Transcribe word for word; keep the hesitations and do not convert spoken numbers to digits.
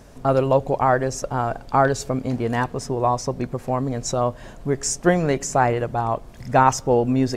Other local artists, uh, artists from Indianapolis who will also be performing, and so we're extremely excited about gospel music